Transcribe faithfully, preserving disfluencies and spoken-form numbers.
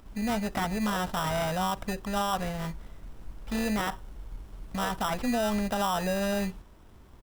นี่นคือการที่มาสายหลายรอบทุกรอบเลยนะพี่นัดมาสายชั่วโมงนึงตลอดเลย